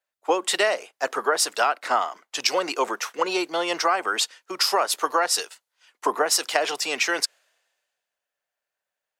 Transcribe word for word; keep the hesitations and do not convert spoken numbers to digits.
Quote today at Progressive dot com to join the over twenty-eight million drivers who trust Progressive. Progressive Casualty Insurance